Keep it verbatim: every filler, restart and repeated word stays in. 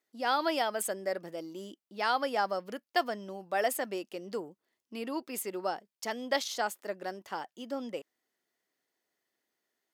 ಯಾವ ಯಾವ ಸಂದರ್ಭದಲ್ಲಿ ಯಾವ ಯಾವ ವೃತ್ತವನ್ನು ಬಳಸಬೇಕೆಂದು ನಿರೂಪಿಸಿರುವ ಛಂದಶ್ಶಾಸ್ತ್ರ ಗ್ರಂಥ ಇದೊಂದೇ.